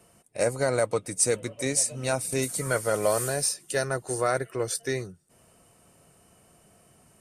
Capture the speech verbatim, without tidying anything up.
Έβγαλε από τη τσέπη της μια θήκη με βελόνες και ένα κουβάρι κλωστή.